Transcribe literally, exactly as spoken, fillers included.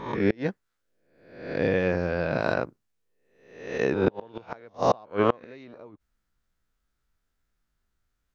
إيه آه، آه، برضه حاجة صعبة قليل قوي.